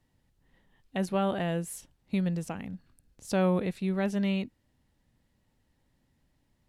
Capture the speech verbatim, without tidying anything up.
as well as human design. So if you resonate